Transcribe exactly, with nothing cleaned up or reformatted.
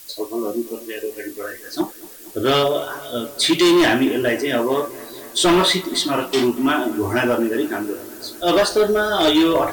छलफलहरू प्रक्रियाहरू अगाडि बढाएका छौँ र छिटै नै हामी यसलाई चाहिँ अब समर्पित स्मारकको रूपमा घोषणा गर्ने गरी काम गरिरहेका छौँ। वास्तवमा यो